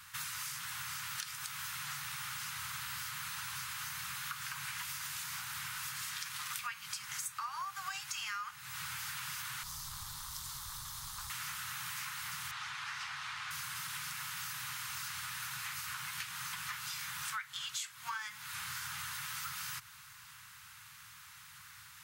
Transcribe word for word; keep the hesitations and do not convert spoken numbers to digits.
We're going to do this all the way down. For each one